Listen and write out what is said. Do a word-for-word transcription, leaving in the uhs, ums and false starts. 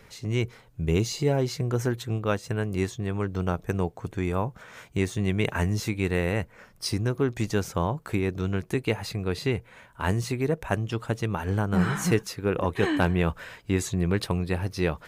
신이 메시아이신 것을 증거하시는 예수님을 눈앞에 놓고도요, 예수님이 안식일에 진흙을 빚어서 그의 눈을 뜨게 하신 것이 안식일에 반죽하지 말라는 세칙을 어겼다며 예수님을 정죄하지요.